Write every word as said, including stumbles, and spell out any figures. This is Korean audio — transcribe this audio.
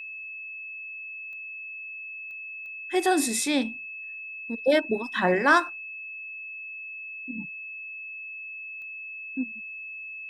회전 수시? 왜 뭐가 달라? 음, 음.